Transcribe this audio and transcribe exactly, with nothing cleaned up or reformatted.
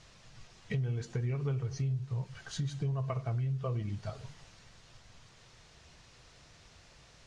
En el exterior del recinto existe un aparcamiento habilitado.